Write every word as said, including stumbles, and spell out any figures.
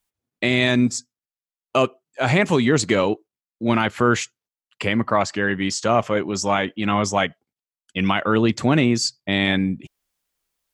And a, a handful of years ago, when I first came across Gary Vee stuff, it was like, you know, I was like in my early twenties, and